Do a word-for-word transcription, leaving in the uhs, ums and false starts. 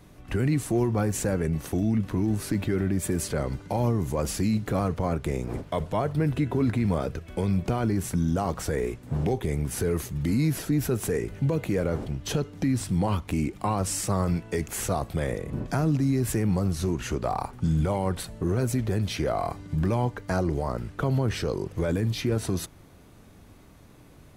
twenty-four by seven foolproof security system और वसी car parking. Apartment की कुल कीमत उनतालीस लाख से, बुकिंग सिर्फ बीस फीसद से, बकिया रकम छत्तीस माह की आसान एक साथ में। एल डी ए से मंजूर शुदा Lord's residencia block L one commercial Valencia.